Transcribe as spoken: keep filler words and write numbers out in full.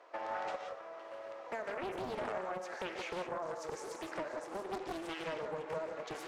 Now the reason you don't want to create short roles is because when we can read out a window, which is